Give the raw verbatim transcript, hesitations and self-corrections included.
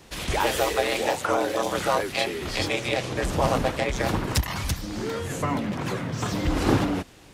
Disobeying this rule will result in immediate disqualification. Found them.